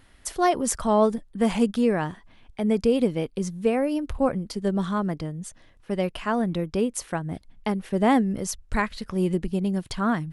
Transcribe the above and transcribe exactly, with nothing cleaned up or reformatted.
This flight was called the Hegira, and the date of it is very important to the Mohammedans, for their calendar dates from it, and for them is practically the beginning of time.